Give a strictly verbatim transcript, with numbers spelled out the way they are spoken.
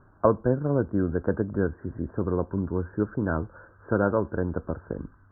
El pes relatiu d'aquest exercici sobre la puntuació final serà del trenta per cent.